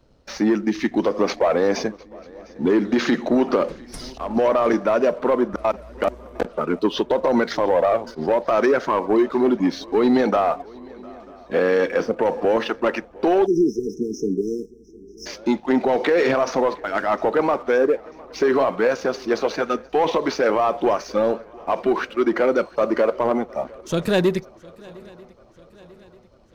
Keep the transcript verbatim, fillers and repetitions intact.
Ele dificulta a transparência, né? Ele dificulta a moralidade e a probidade. Cara. Então, eu sou totalmente favorável, votarei a favor e, como eu lhe disse, vou emendar é, essa proposta para que todos os entes da Assembleia, em, em qualquer relação a, a qualquer matéria, sejam abertos e a, a sociedade possa observar a atuação, a postura de cada deputado, de cada parlamentar. Só acredita que